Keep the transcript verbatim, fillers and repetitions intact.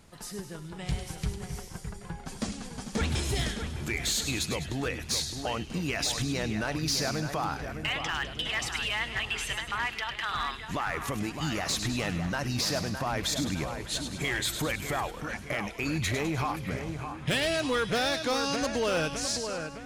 To the masses. Break it down. This is The Blitz on E S P N ninety-seven point five. And on E S P N ninety-seven point five dot com. Live from the E S P N ninety-seven point five studios. Here's Fred Fowler and A J Hoffman. And we're back on The Blitz.